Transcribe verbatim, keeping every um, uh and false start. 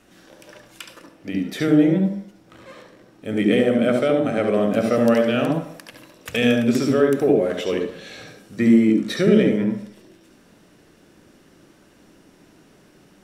the tuning in the A M F M. I have it on F M right now. And this is very cool, actually. The tuning